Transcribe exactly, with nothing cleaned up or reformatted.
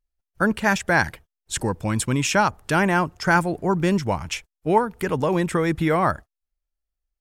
Earn cash back, score points when you shop, dine out, travel, or binge watch, or get a low intro A P R.